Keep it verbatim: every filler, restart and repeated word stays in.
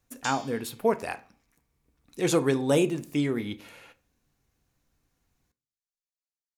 out there to support that. There's a related theory